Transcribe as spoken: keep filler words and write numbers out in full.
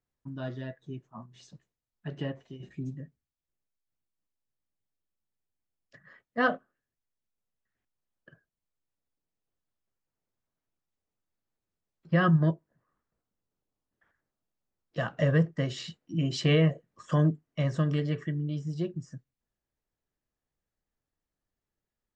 Bunda acayip keyif almıştım. Acayip keyifliydi. Ya ya mo- ya evet de ş- e, şeye son en son gelecek filmini izleyecek misin?